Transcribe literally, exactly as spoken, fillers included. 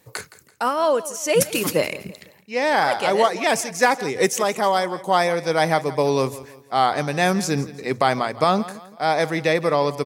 Oh, it's a safety thing. Yeah. I I wa- yes, exactly. It's like how I require that I have a bowl of uh, M and M's in, by my bunk uh, every day, but all of the